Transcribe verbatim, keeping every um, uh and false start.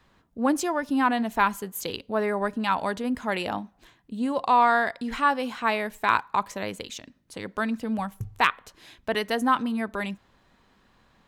Once you're working out in a fasted state, whether you're working out or doing cardio, you are you have a higher fat oxidation. So you're burning through more fat, but it does not mean you're burning